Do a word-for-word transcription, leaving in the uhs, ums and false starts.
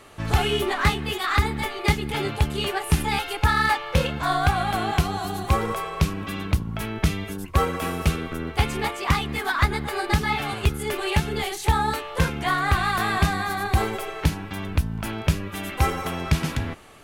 恋の相手があなたになびかぬ時はささやけパピオたちまち相手はあなたの名前をいつも呼ぶのよショートガン